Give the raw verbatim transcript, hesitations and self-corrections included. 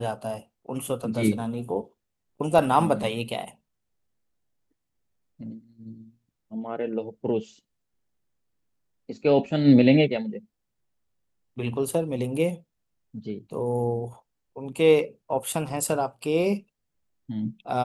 जाता है उन स्वतंत्रता जी। सेनानी को। उनका नाम हम्म, बताइए क्या है। हम्म, हमारे लौह पुरुष, इसके ऑप्शन मिलेंगे क्या मुझे? बिल्कुल सर मिलेंगे। जी। तो उनके ऑप्शन हैं सर आपके। हम्म।